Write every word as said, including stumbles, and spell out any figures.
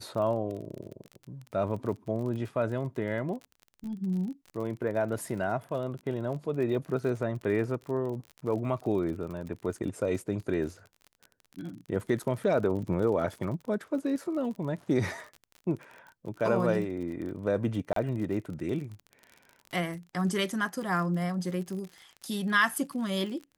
pessoal estava propondo de fazer um termo uhum. para o empregado assinar, falando que ele não poderia processar a empresa por, por alguma coisa, né? Depois que ele saísse da empresa. Uhum. E eu fiquei desconfiado. Eu, eu acho que não pode fazer isso, não. Como é que o cara vai, vai abdicar de um direito dele? É, é um direito natural, né? Um direito que nasce com ele,